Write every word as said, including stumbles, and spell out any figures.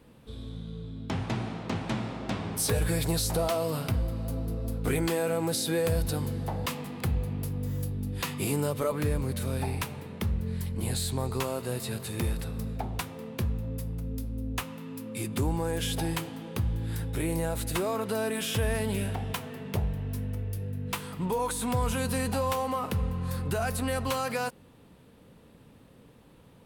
Церковь не стала примером и светом, и на проблемы твои не смогла дать ответов. И думаешь ты, приняв твердое решение, Бог сможет и дома дать мне благо.